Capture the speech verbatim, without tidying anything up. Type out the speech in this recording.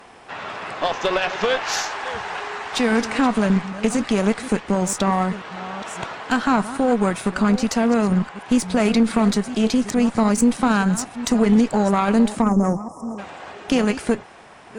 Off the left foot. Gerard Cavlin is a Gaelic football star. A half-forward for County Tyrone, he's played in front of eighty-three thousand fans to win the All-Ireland final. Gaelic football